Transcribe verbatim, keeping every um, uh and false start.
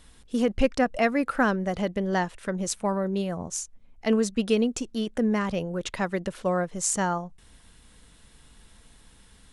He had picked up every crumb that had been left from his former meals, and was beginning to eat the matting which covered the floor of his cell.